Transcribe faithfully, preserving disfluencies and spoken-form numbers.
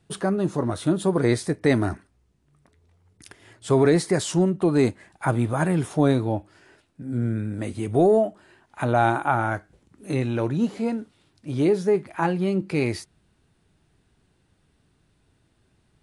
Buscando información sobre este tema, sobre este asunto de avivar el fuego, me llevó a la a el origen, y es de alguien que